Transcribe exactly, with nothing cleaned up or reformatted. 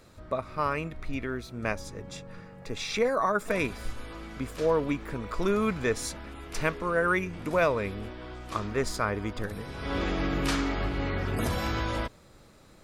behind Peter's message to share our faith before we conclude this temporary dwelling on this side of eternity.